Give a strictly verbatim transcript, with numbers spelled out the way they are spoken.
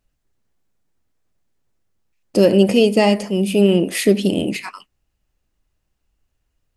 对，你可以在腾讯视频上。